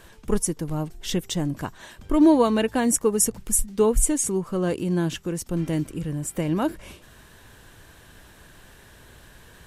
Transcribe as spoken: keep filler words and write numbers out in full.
процитував Шевченка. Промову американського високопосадовця слухала і наш кореспондент Ірина Стельмах.